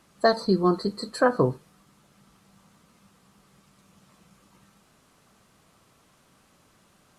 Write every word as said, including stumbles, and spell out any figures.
That he wanted to travel.